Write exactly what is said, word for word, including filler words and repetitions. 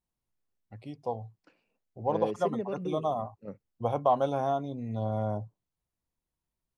اكيد طبعا. وبرضه آه، حاجه من سيبني الحاجات اللي برضو. انا آه. بحب اعملها، يعني ان